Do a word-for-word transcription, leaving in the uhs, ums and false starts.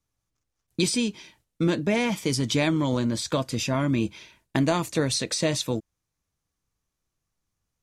You see, Macbeth is a general in the Scottish army, and after a successful